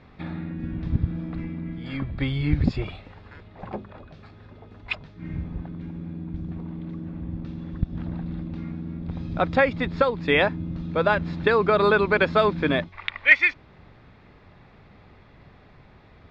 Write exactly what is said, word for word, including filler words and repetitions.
You beauty. I've tasted saltier, but that's still got a little bit of salt in it. This is